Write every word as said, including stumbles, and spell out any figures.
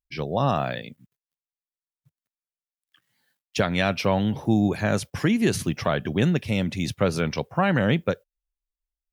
July. Jiang Yazhong, who has previously tried to win the K M T's presidential primary, but